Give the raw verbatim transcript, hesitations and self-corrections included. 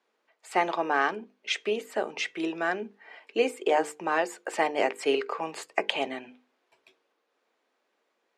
Sein Roman »Spießer und Spielmann« ließ erstmals seine Erzählkunst erkennen.